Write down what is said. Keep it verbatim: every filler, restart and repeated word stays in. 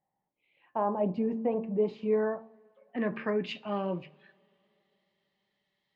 Um, I do think this year an approach of